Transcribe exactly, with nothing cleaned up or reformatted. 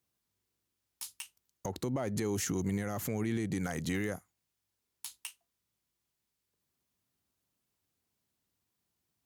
October jẹ́ oṣù òmìnira fún orílẹ̀-èdè Nàìjíríà.